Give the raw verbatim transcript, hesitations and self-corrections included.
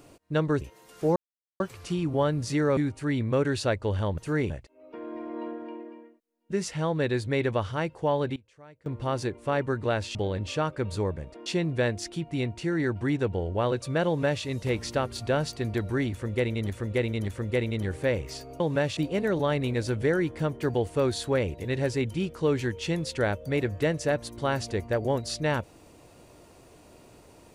Number four. T one zero two three Motorcycle Helmet three. This helmet is made of a high-quality tri-composite fiberglass shell and shock-absorbent. Chin vents keep the interior breathable, while its metal mesh intake stops dust and debris from getting in your from getting in your from getting in your face. Metal mesh. The inner lining is a very comfortable faux suede, and it has a D-closure chin strap made of dense E P S plastic that won't snap.